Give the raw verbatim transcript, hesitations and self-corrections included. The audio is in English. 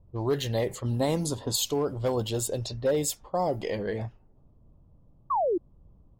originate from names of historic villages in today's Prague area.